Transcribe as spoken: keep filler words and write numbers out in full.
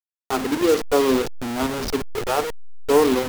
Habría estado destinado a ser llevado solo